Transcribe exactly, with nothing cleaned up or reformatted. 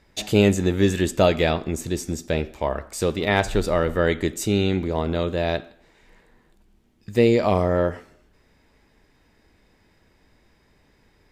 cans in the visitors' dugout in Citizens Bank Park. So the Astros are a very good team. We all know that. They are